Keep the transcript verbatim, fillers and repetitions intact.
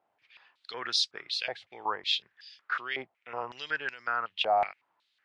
Go to space exploration. Create an unlimited amount of jobs.